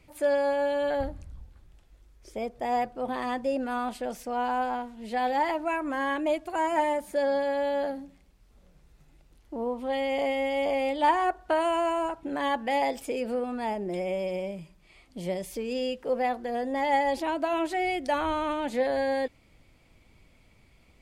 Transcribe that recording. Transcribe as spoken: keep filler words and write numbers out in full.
C'était pour un dimanche au soir, j'allais voir ma maîtresse. Ouvrez la porte, ma belle, si vous m'aimez. Je suis couvert de neige, en danger, danger.